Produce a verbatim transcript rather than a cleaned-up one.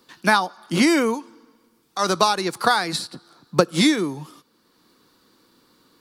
Now, you are the body of Christ, but you